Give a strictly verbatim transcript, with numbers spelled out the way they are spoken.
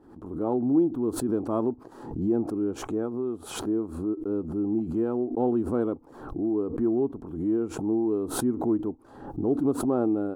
Portugal muito acidentado, e entre as quedas esteve a de Miguel Oliveira, o piloto português no circuito. Na última semana,